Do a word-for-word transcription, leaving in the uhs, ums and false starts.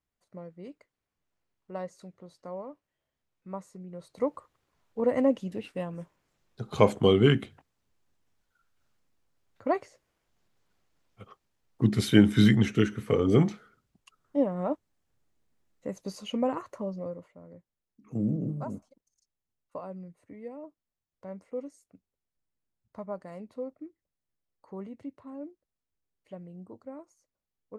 Mal Weg, Leistung plus Dauer, Masse minus Druck oder Energie durch Wärme. Ja, Kraft mal Weg. Korrekt? Gut, dass wir in Physik nicht durchgefallen sind. Ja. Jetzt bist du schon bei der achttausend-Euro-Frage. Uh. Was gibt's vor allem im Frühjahr beim Floristen? Papageientulpen, Kolibripalmen, Flamingogras oder